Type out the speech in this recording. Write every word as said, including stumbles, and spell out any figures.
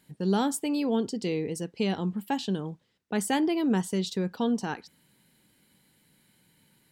The last thing you want to do is appear unprofessional by sending a message to a contact